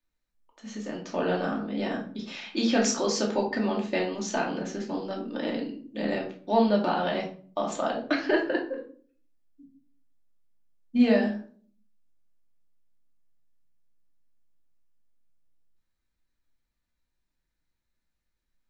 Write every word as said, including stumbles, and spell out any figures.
Das ist ein toller Name, ja. Ich, ich als großer Pokémon-Fan muss sagen, das ist wunder äh, eine wunderbare Auswahl. Ja,